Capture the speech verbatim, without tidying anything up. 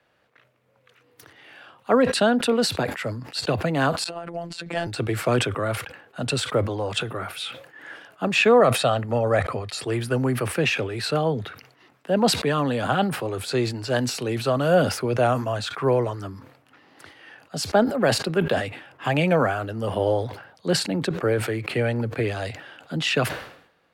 I returned to Le Spectrum, stopping outside once again to be photographed and to scribble autographs. I'm sure I've signed more record sleeves than we've officially sold. There must be only a handful of Season's End sleeves on Earth without my scrawl on them. I spent the rest of the day hanging around in the hall, listening to Privy queuing the P A and shuffling